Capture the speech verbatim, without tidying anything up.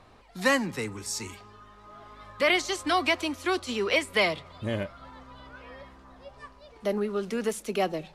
Then they will see. There is just no getting through to you, is there? Yeah. Then we will do this together.